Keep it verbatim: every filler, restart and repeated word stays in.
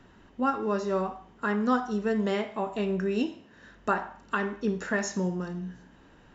what was your I'm not even mad or angry but I'm impressed moment